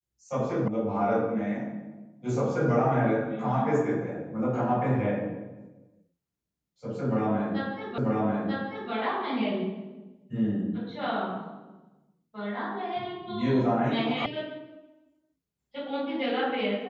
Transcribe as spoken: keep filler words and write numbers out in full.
सबसे मतलब भारत में जो सबसे बड़ा महल है कहाँ हम्म। पे स्थित है, मतलब कहाँ पे है सबसे बड़ा महल। सबसे ब, सबसे बड़ा महल। सबसे बड़ा महल। हम्म। अच्छा, बड़ा महल तो ये बताना है कि महल कहाँ। तो अच्छा, कौन सी जगह पे है ऐसा?